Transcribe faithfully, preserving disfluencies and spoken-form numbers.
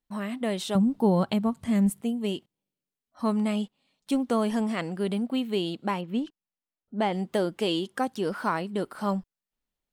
Hóa đời sống của Epoch Times tiếng Việt. Hôm nay, chúng tôi hân hạnh gửi đến quý vị bài viết Bệnh tự kỷ có chữa khỏi được không?